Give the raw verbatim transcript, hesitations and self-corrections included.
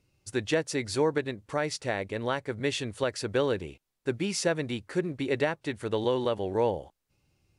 The jet's exorbitant price tag and lack of mission flexibility, the B seventy couldn't be adapted for the low-level role.